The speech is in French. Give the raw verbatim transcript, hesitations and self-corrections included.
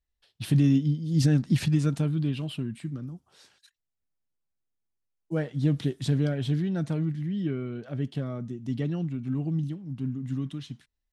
Il fait des, il, il- il fait des interviews des gens sur YouTube maintenant. Ouais, Guillaume Play. J'avais, j'ai vu une interview de lui euh, avec un- des, des gagnants de, de l'euro million ou de, l- du loto, je sais plus.